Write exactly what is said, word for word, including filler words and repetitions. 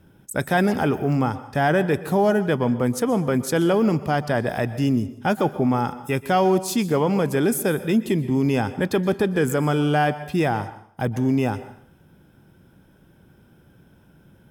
tsakanin al'umma tare da kawar da bambance-bambancen launin fata da addini. Haka kuma ya kawo ci gaban Majalisar Ɗinkin Duniya na tabbatar da zaman lafiya a duniya.